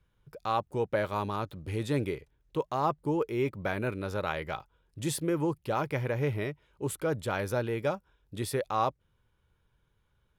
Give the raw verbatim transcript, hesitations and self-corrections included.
آپ کو پیغامات بھیجیں گے تو آپ کو ایک بینر نظر آئے گا جس میں وہ کیا کہہ رہے ہیں اس کا جائزہ لے گا، جسے آپ